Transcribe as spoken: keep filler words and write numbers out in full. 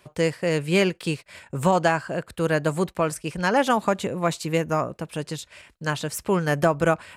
tych wielkich wodach, które do Wód Polskich należą, choć właściwie no, to przecież nasze wspólne dobro.